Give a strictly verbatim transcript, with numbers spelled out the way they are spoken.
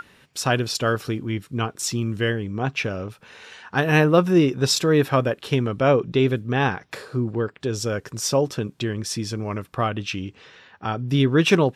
side of Starfleet we've not seen very much of. And I love the, the story of how that came about. David Mack, who worked as a consultant during season one of Prodigy, uh, the original